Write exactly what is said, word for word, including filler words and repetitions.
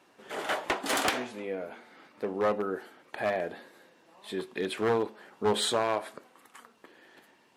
Here's the uh, the rubber pad. It's just it's real real soft.